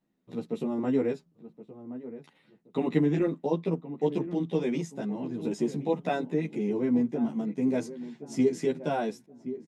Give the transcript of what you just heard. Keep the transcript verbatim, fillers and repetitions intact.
otras personas mayores, otras personas mayores, como que me dieron otro, otro punto de vista, ¿no? O sea, sí es importante que obviamente mantengas cierta,